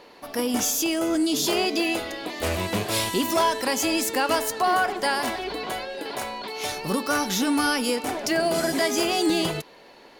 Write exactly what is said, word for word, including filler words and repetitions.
И сил не щадит, и флаг российского спорта в руках сжимает твердо зенит.